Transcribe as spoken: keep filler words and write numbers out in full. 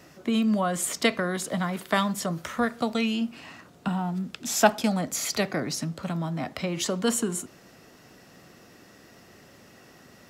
theme was stickers, and I found some prickly um, succulent stickers and put them on that page. So this is